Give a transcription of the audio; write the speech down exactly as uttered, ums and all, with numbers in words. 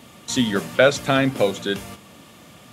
See your best time posted